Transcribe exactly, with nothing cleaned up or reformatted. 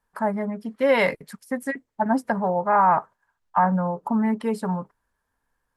会社に来て、直接話した方が、あの、コミュニケーションも